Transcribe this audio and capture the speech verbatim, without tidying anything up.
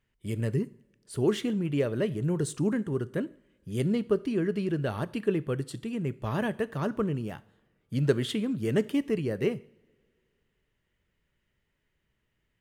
என்னது, சோஷியல் மீடியாவுல என்னோட ஸ்டூடண்ட் ஒருத்தன் என்னை பத்தி எழுதியிருந்த ஆர்டிகிளை படிச்சுட்டு என்னை பாராட்ட கால் பண்ணுனியா? இந்த விஷயம் எனக்கே தெரியாதே.